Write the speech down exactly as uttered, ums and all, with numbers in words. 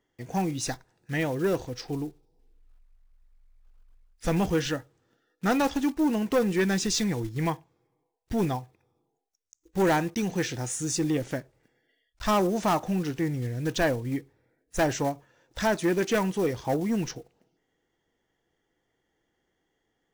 情况遇下没有任何出路。怎么回事？难道他就不能断绝那些性友谊吗？不能，不然定会使他撕心裂肺。他无法控制对女人的占有欲，再说他觉得这样做也毫无用处。